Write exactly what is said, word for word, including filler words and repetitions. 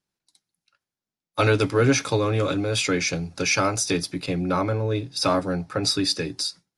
Under the British colonial administration, the Shan states became nominally sovereign princely states.